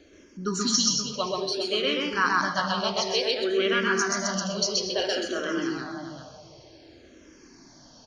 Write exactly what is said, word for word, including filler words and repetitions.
d'ofici quan consideren que determinats fets vulneren els drets lingüístics de la ciutadania.